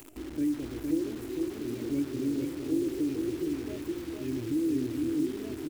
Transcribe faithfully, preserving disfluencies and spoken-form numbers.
treinta personas, en la cual tenemos